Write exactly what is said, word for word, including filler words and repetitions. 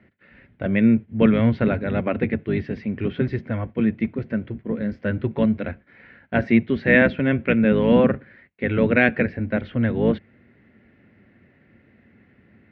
También volvemos a la, a la parte que tú dices, incluso el sistema político está en tu, está en tu contra. Así tú seas un emprendedor que logra acrecentar su negocio,